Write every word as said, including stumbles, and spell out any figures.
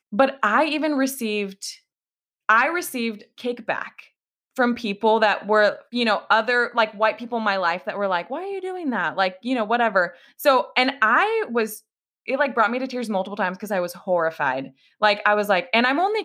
But I even received, I received kickback from people that were, you know, other like white people in my life that were like, why are you doing that? Like, you know, whatever. So, and I was, it like brought me to tears multiple times because I was horrified. Like I was like, and I'm only